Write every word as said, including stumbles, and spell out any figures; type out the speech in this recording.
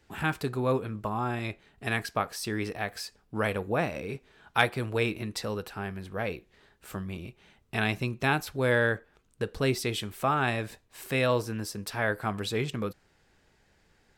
have to go out and buy an Xbox Series X right away. I can wait until the time is right for me. And I think that's where the PlayStation five fails in this entire conversation about